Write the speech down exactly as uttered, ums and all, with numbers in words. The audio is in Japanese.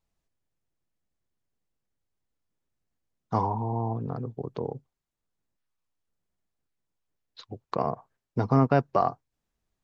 ああ、なるほど。そっか。なかなかやっぱ、